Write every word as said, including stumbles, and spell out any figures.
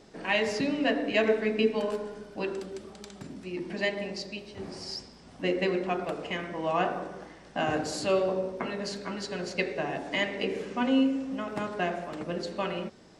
I assume that the other three people would be presenting speeches. They, they would talk about camp a lot. Uh, so I'm, gonna, I'm just going to skip that. And a funny, not, not that funny, but it's funny.